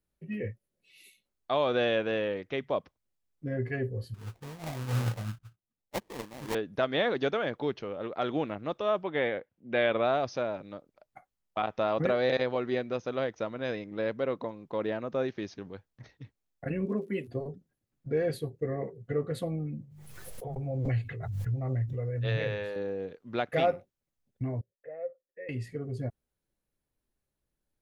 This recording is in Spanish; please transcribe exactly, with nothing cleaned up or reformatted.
diez. Oh, de, de K-pop. De K-pop, sí. Yo- También, yo también escucho al- algunas, no todas porque de verdad, o sea, no, hasta otra Oye, vez volviendo a hacer los exámenes de inglés, pero con coreano está difícil, pues. hay un grupito de esos, pero creo que son como mezcla, es una mezcla de mujeres. Eh, Blackpink. Cat, no, Cat Ace, creo que se llama.